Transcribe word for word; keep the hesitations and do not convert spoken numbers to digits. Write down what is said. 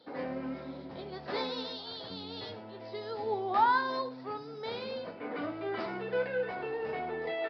Anything to hold from me.